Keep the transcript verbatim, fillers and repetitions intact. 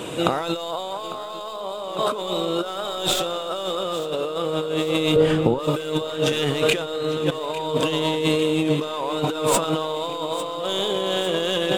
على كل شيء وبوجهك الباقي بعد فنائك